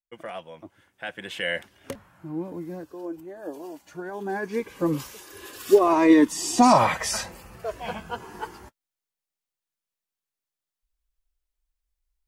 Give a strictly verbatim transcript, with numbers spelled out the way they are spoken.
No problem. Happy to share. What we got going here? A little trail magic from... Why, it sucks!